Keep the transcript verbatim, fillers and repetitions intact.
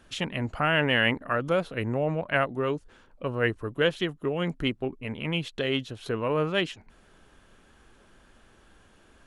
and pioneering are thus a normal outgrowth of a progressive growing people in any stage of civilization.